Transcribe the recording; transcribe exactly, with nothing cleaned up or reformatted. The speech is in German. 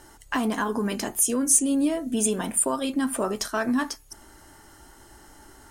Eine Argumentationslinie, wie sie mein Vorredner vorgetragen hat?